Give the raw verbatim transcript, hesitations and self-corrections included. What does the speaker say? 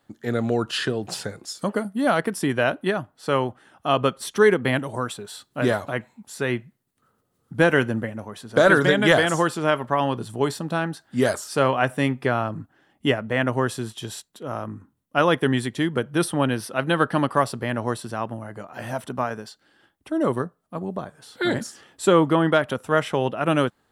in a more chilled sense. Okay. Yeah, I could see that. Yeah. So, uh, but straight up Band of Horses. I, yeah. I say better than Band of Horses. Better than, Band, yes. Band of Horses, I have a problem with his voice sometimes. Yes. So I think, um, yeah, Band of Horses just, um, I like their music too, but this one is, I've never come across a Band of Horses album where I go, I have to buy this. Turn over, I will buy this. Nice. Right? So going back to Threshold, I don't know,